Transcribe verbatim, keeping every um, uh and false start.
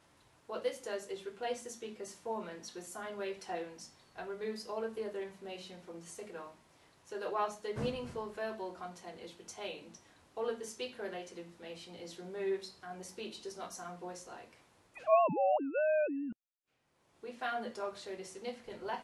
What this does is replace the speaker's formants with sine wave tones and removes all of the other information from the signal, so that whilst the meaningful verbal content is retained, all of the speaker-related information is removed and the speech does not sound voice-like. We found that dogs showed a significant left